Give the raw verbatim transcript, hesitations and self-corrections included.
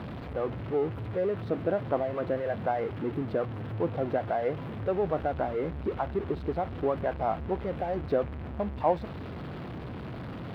तब वो पहले सब तरफ तबाही मचाने लगता है, लेकिन जब वो थक जाता है तब वो बताता है कि आखिर उसके साथ हुआ क्या था। वो कहता है, जब हम हाउस